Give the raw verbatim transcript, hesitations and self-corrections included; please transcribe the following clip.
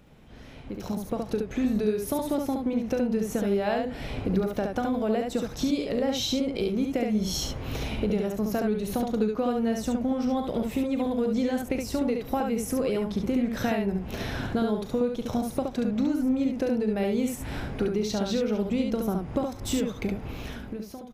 Ils transportent plus de cent soixante mille tonnes de céréales et doivent atteindre la Turquie, la Chine et l'Italie. Et des responsables du Centre de coordination conjointe ont fini vendredi l'inspection des trois vaisseaux ayant quitté l'Ukraine. L'un d'entre eux, qui transporte douze mille tonnes de maïs, doit décharger aujourd'hui dans un port turc. Le centre